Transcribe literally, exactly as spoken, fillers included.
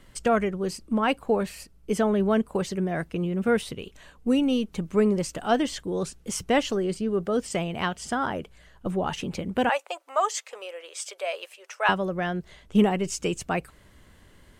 started was my course is only one course at American University. We need to bring this to other schools, especially, as you were both saying, outside of Washington. But I think most communities today, if you travel around the United States by